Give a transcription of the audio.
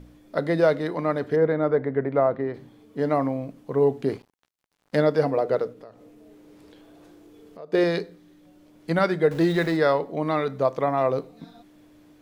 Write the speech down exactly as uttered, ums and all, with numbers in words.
ਅੱਗੇ ਜਾ ਕੇ ਉਹਨਾਂ ਨੇ ਫਿਰ ਇਹਨਾਂ ਦੇ ਅੱਗੇ ਗੱਡੀ ਲਾ ਕੇ ਇਹਨਾਂ ਨੂੰ ਰੋਕ ਕੇ ਇਹਨਾਂ 'ਤੇ ਹਮਲਾ ਕਰ ਦਿੱਤਾ ਅਤੇ ਇਹਨਾਂ ਦੀ ਗੱਡੀ ਜਿਹੜੀ ਆ ਉਹਨਾਂ ਦਾਤਰਾਂ ਨਾਲ